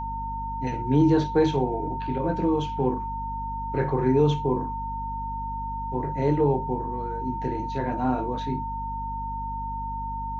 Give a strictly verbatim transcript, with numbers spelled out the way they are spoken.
en millas pues o, o kilómetros por recorridos por, por él o por uh, inteligencia ganada, algo así.